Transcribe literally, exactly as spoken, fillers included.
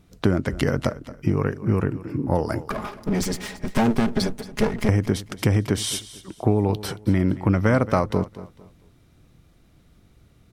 työntekijöitä juuri, juuri ollenkaan. Ja siis, tämän tyyppiset ke- kehitys, kehityskulut, niin kun ne vertautuu